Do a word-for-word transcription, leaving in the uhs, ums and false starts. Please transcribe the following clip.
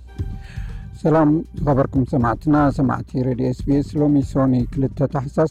سلام خبركم سمعتنا سمعتي راديو اس بي اس لومي سوني كلتا تحساس